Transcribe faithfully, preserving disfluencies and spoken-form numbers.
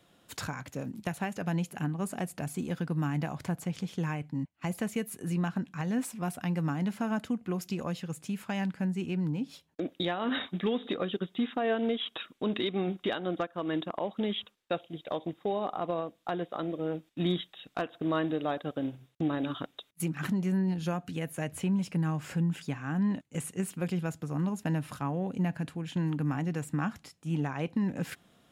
Das heißt aber nichts anderes, als dass Sie Ihre Gemeinde auch tatsächlich leiten. Heißt das jetzt, Sie machen alles, was ein Gemeindepfarrer tut, bloß die Eucharistie feiern können Sie eben nicht? Ja, bloß die Eucharistie feiern nicht und eben die anderen Sakramente auch nicht. Das liegt außen vor, aber alles andere liegt als Gemeindeleiterin in meiner Hand. Sie machen diesen Job jetzt seit ziemlich genau fünf Jahren. Es ist wirklich was Besonderes, wenn eine Frau in der katholischen Gemeinde das macht, die leiten.